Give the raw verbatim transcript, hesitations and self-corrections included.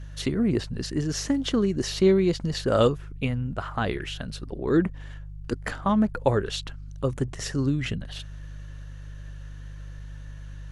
Seriousness is essentially the seriousness of, in the higher sense of the word, the comic artist, of the disillusionist.